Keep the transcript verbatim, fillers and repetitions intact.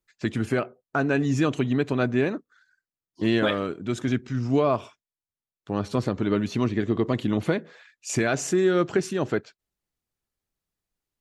C'est que tu peux faire analyser, entre guillemets, ton A D N. Et ouais. euh, de ce que j'ai pu voir, pour l'instant, c'est un peu les balbutiements, j'ai quelques copains qui l'ont fait, c'est assez euh, précis, en fait.